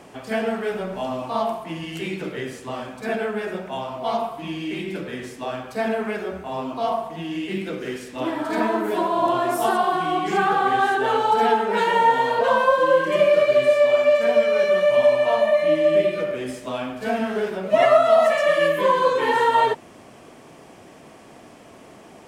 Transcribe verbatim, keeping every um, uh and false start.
Tenor rhythm on offbeat, beat the bass line. Tenor rhythm on offbeat, beat the bass line. Tenor rhythm on offbeat, beat the bass line. Tenor rhythm on offbeat, beat the bass line. Tenor rhythm on offbeat, beat the bass line. Tenor rhythm on offbeat, beat the bass line. Tenor rhythm on offbeat, beat the bass line.